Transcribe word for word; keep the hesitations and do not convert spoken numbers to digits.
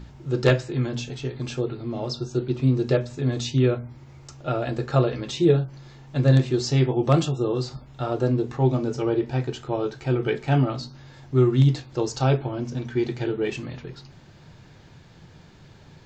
the depth image. Actually, I can show it with a mouse, with the, between the depth image here uh, and the color image here. And then if you save a whole bunch of those, uh, then the program that's already packaged called Calibrate Cameras will read those tie points and create a calibration matrix.